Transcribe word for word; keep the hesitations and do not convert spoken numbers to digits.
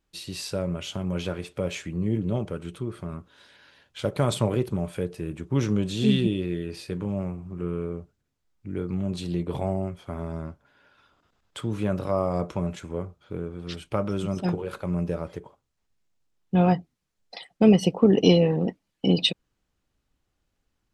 si ça, machin, moi, j'y arrive pas, je suis nul. Non, pas du tout. Enfin, chacun a son rythme, en fait. Et du coup, je me dis, Mhm. et c'est bon, le, le monde, il est grand. Enfin, tout viendra à point, tu vois. Euh, j'ai pas C'est besoin de ça. courir comme un dératé, quoi. Ah ouais. Non, mais c'est cool. Et, euh, et tu